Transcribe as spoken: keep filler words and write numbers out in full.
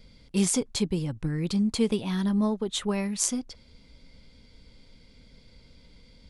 Is it to be a burden to the animal which wears it?